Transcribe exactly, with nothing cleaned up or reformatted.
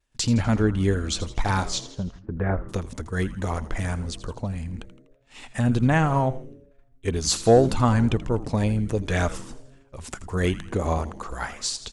Fifteen hundred years have passed since the death of the great god Pan was proclaimed, and now it is full time to proclaim the death of the great god Christ.